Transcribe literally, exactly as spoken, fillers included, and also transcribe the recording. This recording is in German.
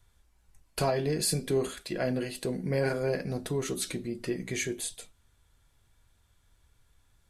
Teile sind durch die Einrichtung mehrerer Naturschutzgebiete geschützt.